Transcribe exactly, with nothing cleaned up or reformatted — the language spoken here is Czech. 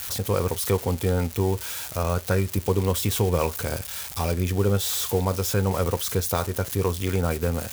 vlastně toho evropského kontinentu, tady ty podobnosti jsou velké, ale když budeme zkoumat zase jenom evropské státy, tak ty rozdíly najdeme.